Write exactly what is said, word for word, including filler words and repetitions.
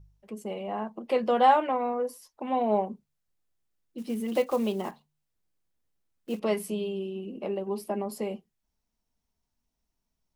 que se vea, porque el dorado no es como difícil de combinar. Y pues si él le gusta, no sé.